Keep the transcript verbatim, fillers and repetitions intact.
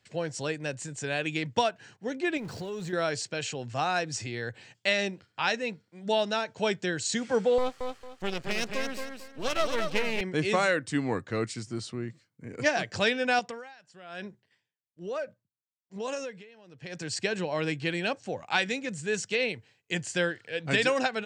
points late in that Cincinnati game, but we're getting Close Your Eyes special vibes here. And I think, well, not quite their Super Bowl for the Panthers. What other game? They is, fired two more coaches this week. Yeah. yeah, cleaning out the rats, Ryan. What, what other game on the Panthers schedule are they getting up for? I think it's this game. It's their, uh, they don't have an